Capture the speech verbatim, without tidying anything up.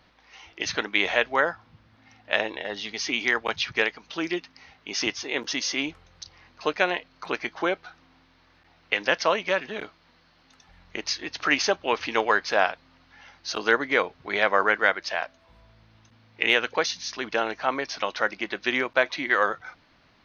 it's going to be a headwear. And as you can see here, once you get it completed, you see it's the M C C. Click on it, click equip, and that's all you got to do. It's it's pretty simple if you know where it's at. So there we go. We have our Red Rabbits hat. Any other questions? Leave it down in the comments, and I'll try to get the video back to you, or